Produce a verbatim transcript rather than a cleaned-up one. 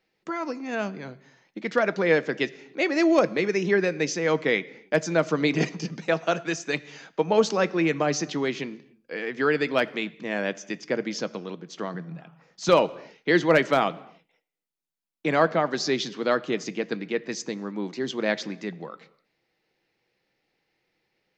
Probably, you know, you know, you could try to play it for the kids. Maybe they would. Maybe they hear that and they say, okay, that's enough for me to, to bail out of this thing. But most likely in my situation, if you're anything like me, yeah, that's it's got to be something a little bit stronger than that. So here's what I found. In our conversations with our kids to get them to get this thing removed, here's what actually did work.